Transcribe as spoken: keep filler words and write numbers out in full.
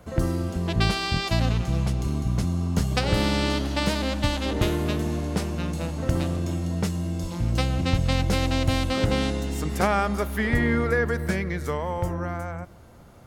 Sometimes I feel everything is all right.